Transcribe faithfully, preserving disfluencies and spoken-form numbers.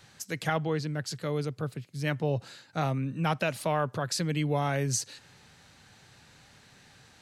The Cowboys in Mexico is a perfect example. Um, not that far proximity wise.